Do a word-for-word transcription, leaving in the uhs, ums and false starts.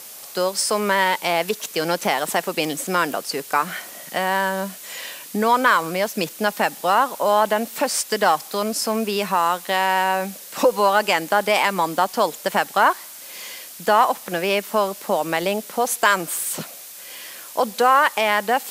som er viktig å notere seg i forbindelse med Arendalsuka. Nå nærmer vi oss midten av februar, og den første datoen som vi har på vår agenda, det er mandag tolvte februar. Da åpner vi for påmelding på stands. Og da er det